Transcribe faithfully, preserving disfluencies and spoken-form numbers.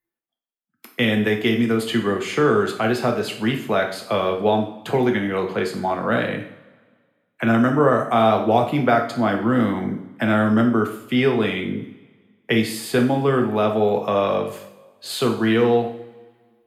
and they gave me those two brochures, I just had this reflex of, well, I'm totally going to go to a place in Monterey. And I remember uh, walking back to my room, and I remember feeling a similar level of surreal